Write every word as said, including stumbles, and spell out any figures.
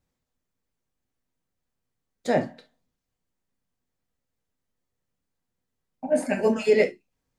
certo. Questa come,